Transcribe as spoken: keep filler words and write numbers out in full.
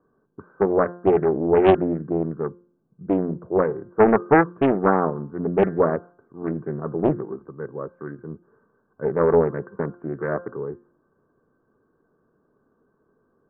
selected where these games are being played. So in the first two rounds in the Midwest region, I believe it was the Midwest region, that would only make sense geographically,